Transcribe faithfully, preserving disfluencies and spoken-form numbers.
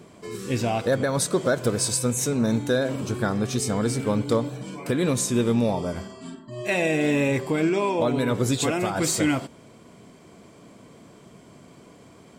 Esatto. E abbiamo scoperto che sostanzialmente giocando ci siamo resi conto che lui non si deve muovere. E quello, o almeno così ci è parso.